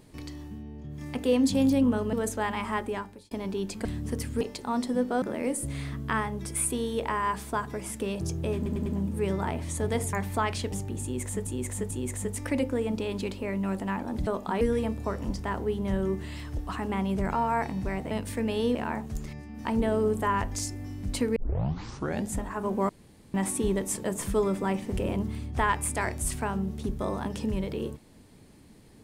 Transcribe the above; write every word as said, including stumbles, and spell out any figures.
A game-changing moment was when I had the opportunity to go so to right onto the boulders and see a flapper skate in, in real life. So this is our flagship species because it's, cause it's, cause it's critically endangered here in Northern Ireland. So it's really important that we know how many there are and where they for me are. I know that to reference and have a world and a sea that's, that's full of life again, that starts from people and community.